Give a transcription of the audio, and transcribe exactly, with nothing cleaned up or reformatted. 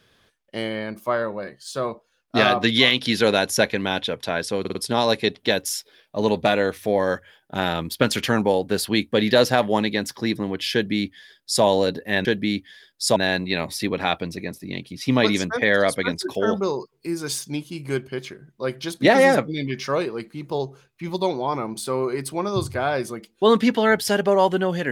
and fire away. So yeah, um, the Yankees are that second matchup, Ty. So it's not like it gets a little better for um, Spencer Turnbull this week, but he does have one against Cleveland, which should be solid and should be solid. And, you know, see what happens against the Yankees. He might but even Spencer, pair up Spencer against Cole. Turnbull is a sneaky good pitcher. Like just because yeah, yeah. he's in Detroit, like people, people don't want him. So it's one of those guys like, well, and people are upset about all the no hitters.